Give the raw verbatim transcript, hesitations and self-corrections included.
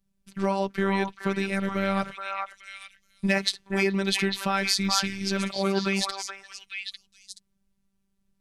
Withdrawal period for the antibiotic. Next, we administered five c c's of an oil-based